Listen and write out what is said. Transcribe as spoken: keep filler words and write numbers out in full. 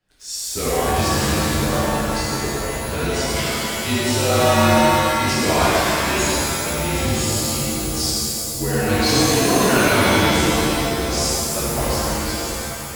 So it's uh it's like where next